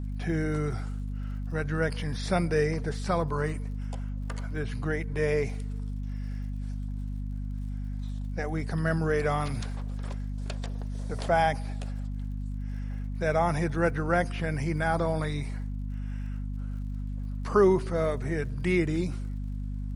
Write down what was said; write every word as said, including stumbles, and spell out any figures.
to Resurrection Sunday to celebrate this great day that we commemorate on the fact that on his resurrection he not only proof of his deity